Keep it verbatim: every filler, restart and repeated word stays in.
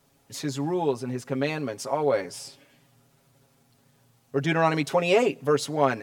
It's his rules and his commandments always. Or Deuteronomy twenty-eight, verse one.